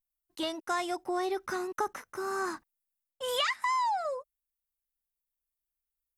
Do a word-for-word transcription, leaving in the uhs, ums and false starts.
限界を超える感覚か。ヤッホー！